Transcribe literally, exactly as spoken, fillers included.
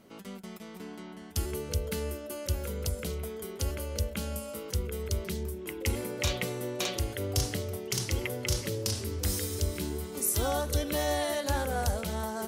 Soqimela raba